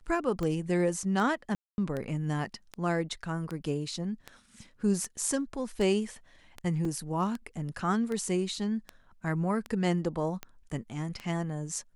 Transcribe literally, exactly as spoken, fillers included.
Probably there is not a member in that large congregation whose simple faith and whose walk and conversation are more commendable than Aunt Hannah's.